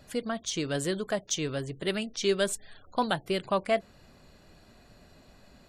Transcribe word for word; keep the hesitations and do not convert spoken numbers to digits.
afirmativas, educativas e preventivas, combater qualquer